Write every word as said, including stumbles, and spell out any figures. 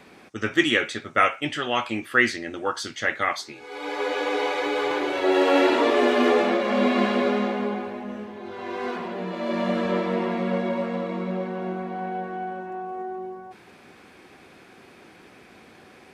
with a video tip about interlocking phrasing in the works of Tchaikovsky.